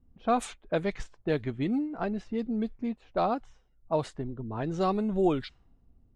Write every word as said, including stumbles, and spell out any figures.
Schafft erwächst der Gewinn eines jeden Mitgliedstaats aus dem gemeinsamen Wohlstand.